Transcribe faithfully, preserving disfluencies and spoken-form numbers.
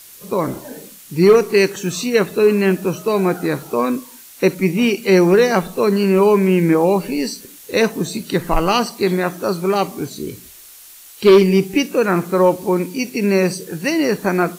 Διότι εξουσία αυτό είναι εν το στόματι αυτόν, επειδή εουρέ αυτόν είναι όμοιοι με όφης, έχουσι κεφαλάς και με αυτάς βλάπτουσι. Και οι λοιποί των ανθρώπων ήτινες δεν έθανα